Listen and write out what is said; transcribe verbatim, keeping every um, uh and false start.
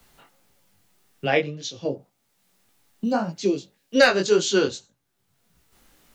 来临的时候，那就那个就是